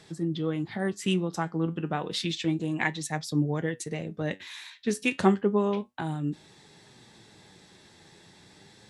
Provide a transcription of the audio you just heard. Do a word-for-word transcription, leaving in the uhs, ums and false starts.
enjoying her tea. We'll talk a little bit about what she's drinking. I just have some water today, but just get comfortable. Um,